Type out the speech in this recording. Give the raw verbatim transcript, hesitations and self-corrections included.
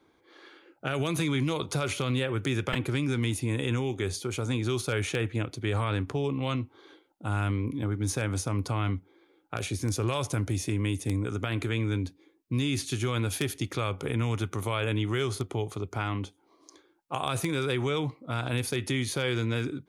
Uh, one thing we've not touched on yet would be the Bank of England meeting in, in August, which I think is also shaping up to be a highly important one. Um, you know, we've been saying for some time, actually since the last M P C meeting, that the Bank of England needs to join the fifty club in order to provide any real support for the pound. I think that they will, uh, and if they do so, then